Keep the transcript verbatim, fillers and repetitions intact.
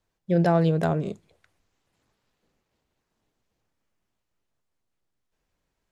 有道理，有道理。